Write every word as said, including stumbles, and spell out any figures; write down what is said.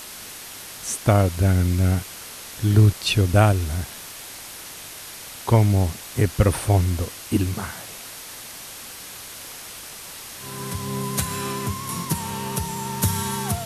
Stardust Lucio Dalla, como è profondo il mare.